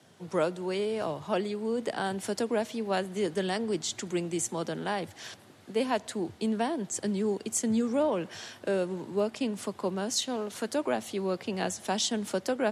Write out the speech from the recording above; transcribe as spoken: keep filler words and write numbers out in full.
Broadway or Hollywood, and photography was the, the language to bring this modern life. They had to invent a new, it's a new role, uh, working for commercial photography, working as fashion photographer.